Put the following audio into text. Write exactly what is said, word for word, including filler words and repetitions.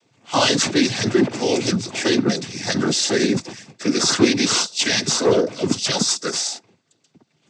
high-speed report entertainment he had received for the Swedish Chancellor of Justice.